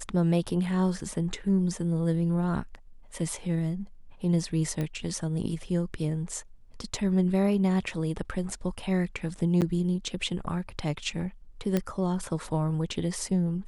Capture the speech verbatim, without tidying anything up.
making houses and tombs in the living rock, says Heron in his researches on the Ethiopians, determine very naturally the principal character of the Nubian Egyptian architecture to the colossal form which it assumed.